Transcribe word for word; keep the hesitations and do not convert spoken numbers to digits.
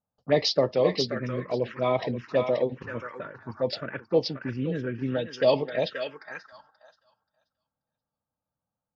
Rex start ook. Ik denk dat alle vragen in de chat daar ook van getuigen. Dus dat is gewoon echt tof om te zien. En zo zien wij het zelf ook echt.